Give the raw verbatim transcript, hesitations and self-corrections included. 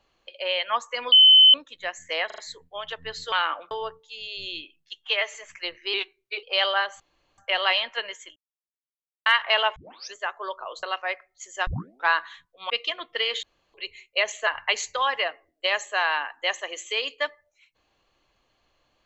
É, nós temos um link de acesso onde a pessoa, uma pessoa que, que quer se inscrever, ela, ela entra nesse link, ela vai precisar colocar, ela vai precisar colocar um pequeno trecho sobre essa, a história dessa, dessa receita,